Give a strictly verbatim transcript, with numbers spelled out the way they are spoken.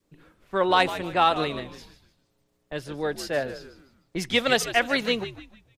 for life and godliness, as the word says. He's given us everything